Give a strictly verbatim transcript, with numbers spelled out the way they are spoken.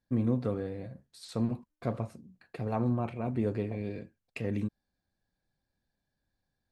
minuto, que somos capaces, que hablamos más rápido que, que el inglés.